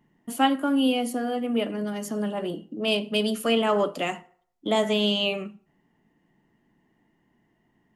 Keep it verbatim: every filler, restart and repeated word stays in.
Falcon y el Soldado del Invierno, no, esa no la vi. Me, me vi fue la otra, la de